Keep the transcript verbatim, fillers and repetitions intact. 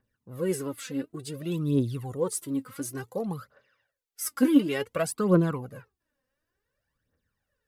вызвавшие удивление его родственников и знакомых, скрыли от простого народа.